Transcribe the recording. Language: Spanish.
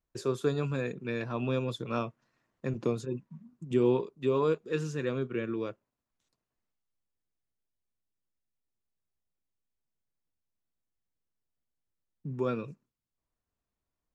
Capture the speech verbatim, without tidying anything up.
Esos sueños me, me dejan muy emocionado. Entonces, yo, yo, ese sería mi primer lugar. Bueno,